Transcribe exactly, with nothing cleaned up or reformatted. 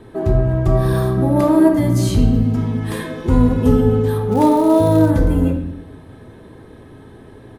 我的情不因我的